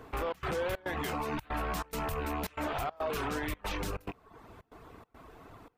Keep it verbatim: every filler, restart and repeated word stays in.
the pig. I'll reach